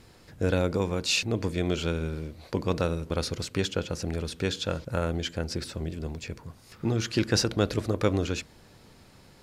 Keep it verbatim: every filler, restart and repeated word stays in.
reagować, no bo wiemy, że pogoda raz rozpieszcza, czasem nie rozpieszcza, a mieszkańcy chcą mieć w domu ciepło. No już kilkaset metrów na pewno żeśmy